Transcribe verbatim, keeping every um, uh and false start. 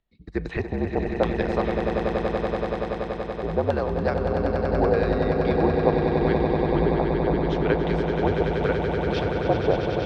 بت بتحس إن أنت مستمتع صح؟ إنما لو اللعب ويجي وأنت ومش مركّز وأنت بتركّز مش هتستمتع.